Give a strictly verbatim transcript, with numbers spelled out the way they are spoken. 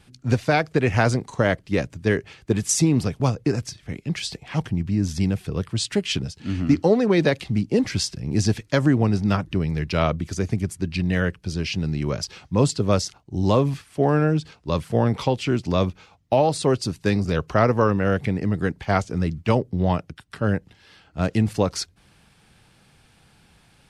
The fact that it hasn't cracked yet, that there, that it seems like, well, that's very interesting. How can you be a xenophilic restrictionist? Mm-hmm. The only way that can be interesting is if everyone is not doing their job, because I think it's the generic position in the U S. Most of us love foreigners, love foreign cultures, love all sorts of things. They're proud of our American immigrant past, and they don't want a current uh, influx